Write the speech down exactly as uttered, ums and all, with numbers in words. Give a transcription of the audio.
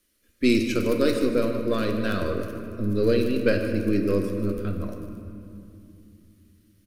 Bydd trafodaeth o fewn y blaid nawr yn ddyleini beth ddigwyddodd yn y panel.